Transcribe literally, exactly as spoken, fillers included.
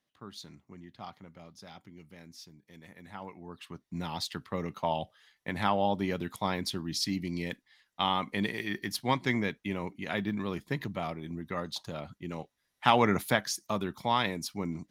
person when you're talking about zapping events and, and, and how it works with Nostr protocol and how all the other clients are receiving it. Um, and it, it's one thing that, you know, I didn't really think about it in regards to, you know, how it affects other clients when